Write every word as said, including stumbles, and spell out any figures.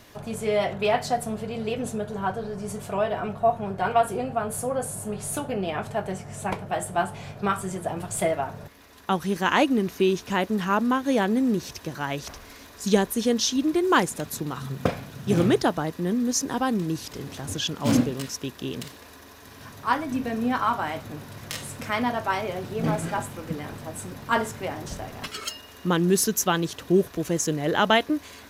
diese Wertschätzung für die Lebensmittel hatte oder diese Freude am Kochen. Und dann war es irgendwann so, dass es mich so genervt hat, dass ich gesagt habe, weißt du was, ich mache es jetzt einfach selber. Auch ihre eigenen Fähigkeiten haben Marianne nicht gereicht. Sie hat sich entschieden, den Meister zu machen. Ihre Mitarbeitenden müssen aber nicht den klassischen Ausbildungsweg gehen. Alle, die bei mir arbeiten, ist keiner dabei, der jemals Gastro gelernt hat, sind alles Quereinsteiger. Man müsse zwar nicht hochprofessionell arbeiten,